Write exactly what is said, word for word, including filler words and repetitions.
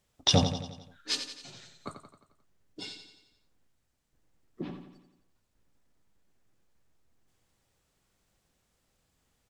그쵸.